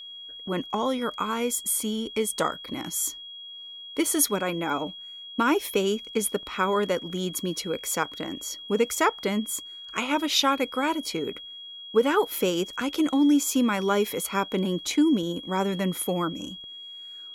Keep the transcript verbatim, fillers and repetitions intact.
when all your eyes see is darkness. This is what I know. My faith is the power that leads me to acceptance. With acceptance, I have a shot at gratitude. Without faith, I can only see my life as happening to me rather than for me.